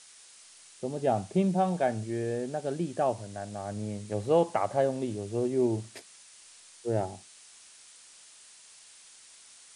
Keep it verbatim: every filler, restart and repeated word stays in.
怎么讲？乒乓感觉那个力道很难拿捏，有时候打太用力，有时候又，对啊，